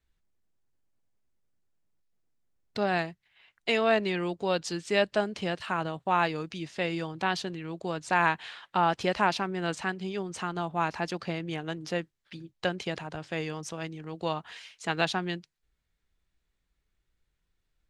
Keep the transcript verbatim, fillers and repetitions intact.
对，因为你如果直接登铁塔的话，有一笔费用，但是你如果在呃铁塔上面的餐厅用餐的话，它就可以免了你这笔登铁塔的费用。所以你如果想在上面，